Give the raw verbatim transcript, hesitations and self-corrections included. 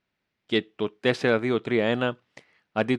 και το τέσσερα δύο τρία ένα αντί